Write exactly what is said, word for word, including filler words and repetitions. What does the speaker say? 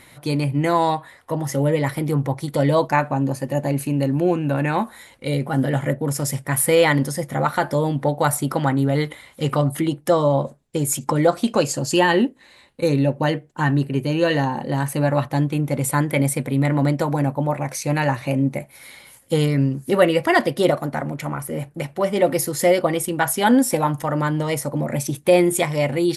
quiénes no, cómo se vuelve la gente un poquito loca cuando se trata del fin del mundo, ¿no? Eh, cuando los recursos escasean, entonces trabaja todo un poco así como a nivel eh, conflicto eh, psicológico y social. Eh, lo cual a mi criterio la, la hace ver bastante interesante en ese primer momento, bueno, cómo reacciona la gente. Eh, y bueno, y después no te quiero contar mucho más. Des- después de lo que sucede con esa invasión, se van formando eso, como resistencias, guerrillas.